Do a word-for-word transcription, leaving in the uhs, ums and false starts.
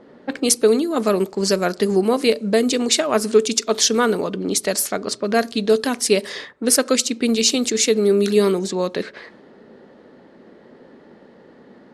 Jak nie spełniła warunków zawartych w umowie, będzie musiała zwrócić otrzymaną od Ministerstwa Gospodarki dotację w wysokości pięćdziesiąt siedem milionów złotych.